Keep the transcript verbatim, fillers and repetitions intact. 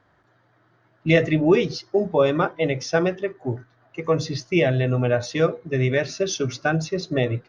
Li atribueix un poema en hexàmetre curt, que consistia en l'enumeració de diverses substàncies mèdiques.